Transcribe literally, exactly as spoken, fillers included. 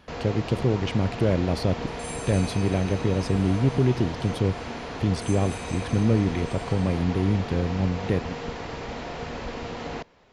Vilka frågor som är aktuella, så att den som vill engagera sig ny i politiken, så finns det ju alltid liksom en möjlighet att komma in. Det är ju inte någon dead